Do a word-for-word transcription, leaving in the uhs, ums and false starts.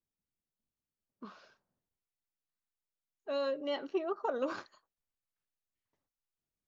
เออเนี่ยพี่ก็ขนลุก